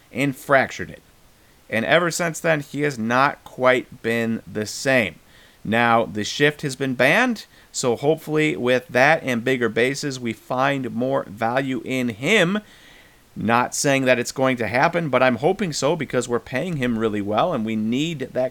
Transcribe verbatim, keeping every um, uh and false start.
and fractured it. And ever since then, he has not quite been the same. Now, the shift has been banned, so hopefully with that and bigger bases, we find more value in him. Not saying that it's going to happen, but I'm hoping so because we're paying him really well, and we need that